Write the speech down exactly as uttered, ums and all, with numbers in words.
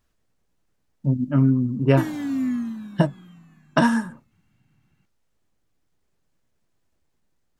Mm, ya.